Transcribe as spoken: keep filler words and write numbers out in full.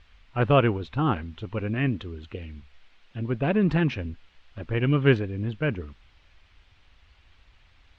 I thought it was time to put an end to his game, and with that intention I paid him a visit in his bedroom.